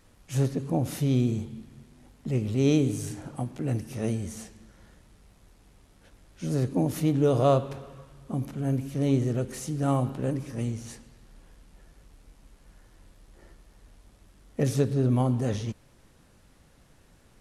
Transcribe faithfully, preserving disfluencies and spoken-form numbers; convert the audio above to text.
Je te confie l'Église en pleine crise. Je te confie l'Europe en pleine crise et l'Occident en pleine crise. Elle se te demande d'agir.